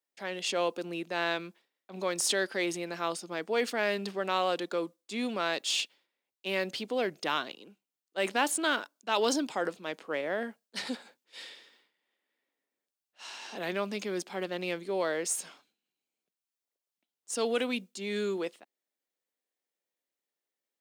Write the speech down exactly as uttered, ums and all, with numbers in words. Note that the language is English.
trying to show up and lead them. I'm going stir crazy in the house with my boyfriend. We're not allowed to go do much. And people are dying. Like, that's not, that wasn't part of my prayer. And I don't think it was part of any of yours. So what do we do with that?